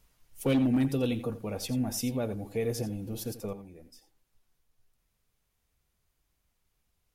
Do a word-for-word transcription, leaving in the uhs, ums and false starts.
Fue el momento de la incorporación masiva de mujeres en la industria estadounidense.